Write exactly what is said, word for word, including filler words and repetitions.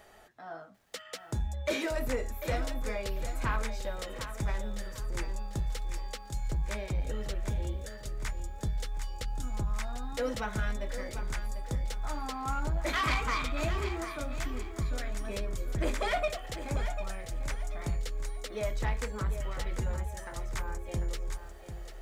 Uh, it was a seventh grade talent show at Spradley Middle School, and it was with Kate. Aww. It was behind the curtain. Aww. Gabe was so cute. Short and Gabe was sport. Track. Yeah, track is my sport. Been doing it since I was five.